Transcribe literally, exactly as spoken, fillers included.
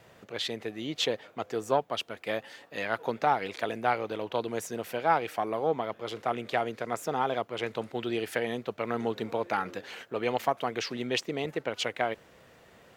Il presidente di I C E, Matteo Zoppas, perché eh, raccontare il calendario dell'Autódromo Estradino Ferrari, farlo a Roma, rappresentarlo in chiave internazionale, rappresenta un punto di riferimento per noi molto importante. Lo abbiamo fatto anche sugli investimenti per cercare